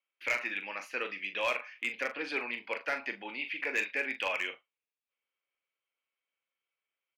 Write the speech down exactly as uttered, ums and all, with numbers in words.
frati del monastero di Vidor intrapresero un'importante bonifica del territorio.